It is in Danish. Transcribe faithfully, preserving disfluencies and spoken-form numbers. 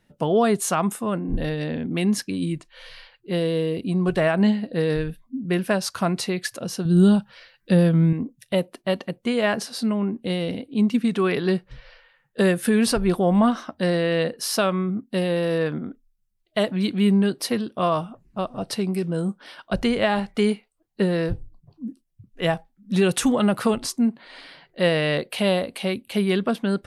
borger i et samfund, øh, menneske i, et, øh, i en moderne øh, velfærdskontekst osv., øh, at, at, at det er altså sådan nogle øh, individuelle øh, følelser, vi rummer, øh, som øh, er, vi, vi er nødt til at, at, at tænke med. Og det er det, øh, ja, litteraturen og kunsten øh, kan, kan, kan hjælpe os med